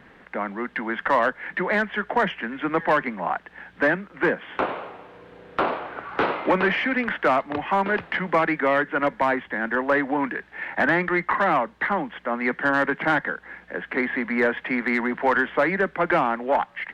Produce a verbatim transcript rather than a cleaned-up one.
en route to his car to answer questions in the parking lot. Then this. When the shooting stopped, Muhammad, two bodyguards, and a bystander lay wounded. An angry crowd pounced on the apparent attacker as K C B S T V reporter Saida Pagan watched.